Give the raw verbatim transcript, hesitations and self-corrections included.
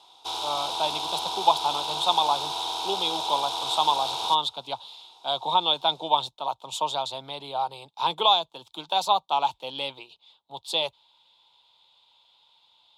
tai niin kuin tästä kuvasta hän on tehnyt samanlaisen lumiukon, laittanut samanlaiset hanskat ja kun hän oli tämän kuvan sitten laittanut sosiaaliseen mediaan, niin hän kyllä ajatteli, että kyllä tämä saattaa lähteä leviin, mutta se,